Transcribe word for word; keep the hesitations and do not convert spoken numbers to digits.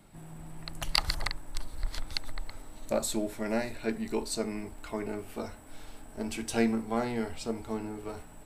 That's all for now. Hope you got some kind of uh, entertainment value or some kind of uh,